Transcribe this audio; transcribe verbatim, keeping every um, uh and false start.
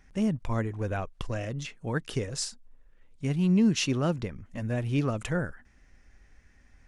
They had parted without pledge or kiss, yet he knew she loved him and that he loved her.